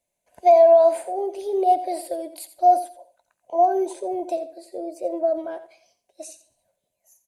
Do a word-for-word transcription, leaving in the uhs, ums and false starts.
There are fourteen episodes plus one short episode in the this series.